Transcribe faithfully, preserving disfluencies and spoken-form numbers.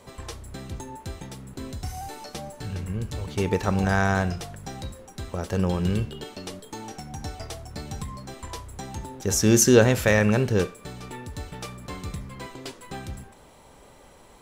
โอเคไปทำงานกวาดถนนจะซื้อเสื้อให้แฟนงั้นเถอะ